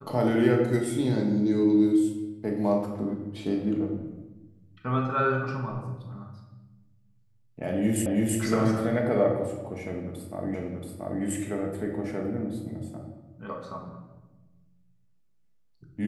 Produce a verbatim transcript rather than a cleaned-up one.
Kalori yakıyorsun yani yoruluyorsun. Pek mantıklı bir şey değil o. Kilometrelerce koşamazdım evet. Yani yüz, yüz Kısa kilometre ne mesafe. kadar koşup koşabilirsin abi? Koşabilirsin abi. yüz kilometre koşabilir misin mesela? Yok sanmıyorum.